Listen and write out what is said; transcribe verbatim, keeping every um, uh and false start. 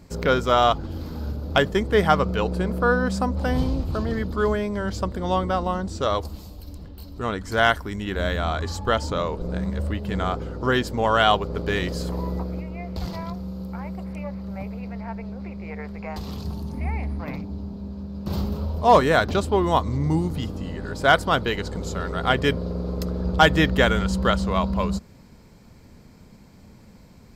Because uh, I think they have a built-in for something, for maybe brewing or something along that line. So we don't exactly need a uh, espresso thing if we can uh, raise morale with the base. A few years from now, I could see us maybe even having movie theaters again. Seriously. Oh yeah, just what we want, movie theaters. That's my biggest concern, right? I did, I did get an espresso outpost.